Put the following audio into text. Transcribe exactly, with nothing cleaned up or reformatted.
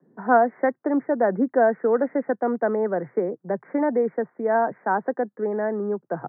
षट्त्रिंशदधिक षोडशशतं तमे वर्षे दक्षिणदेशस्य शासकत्वेन नियुक्तः।